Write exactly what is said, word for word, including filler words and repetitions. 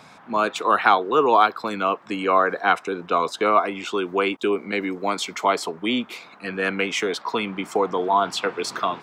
much or how little I clean up the yard after the dogs go. I usually wait, do it maybe once or twice a week, and then make sure it's clean before the lawn service comes.